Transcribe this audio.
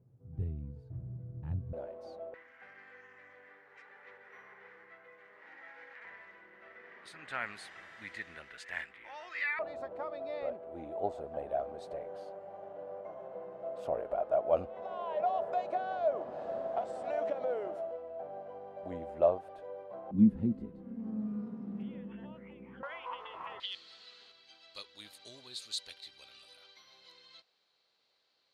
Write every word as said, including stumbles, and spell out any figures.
days and nights. Sometimes we didn't understand you. All the Audis are coming in! But we also made our mistakes. Sorry about that one. Right, off they go! A snooker move! We've loved. We've hated. He is looking great in his... But we've always respected one another.